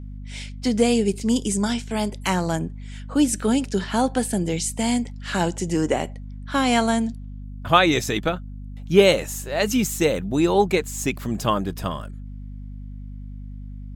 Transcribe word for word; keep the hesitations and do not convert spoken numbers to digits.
Today with me is my friend Alan, who is going to help us understand how to do that. Hi, Alan. Hi, Josipa. Yes, as you said, we all get sick from time to time.